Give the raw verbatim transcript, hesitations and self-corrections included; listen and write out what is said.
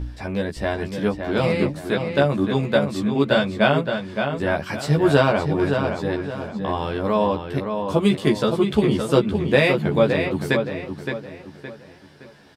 작년에 제안을 드렸고요. 녹색당, 노동당, 진보당이랑 이제 같이 해보자라고 해서 이제 어, 여러 테, 커뮤니케이션 소통이 있었는데 결과적으로 녹색 녹색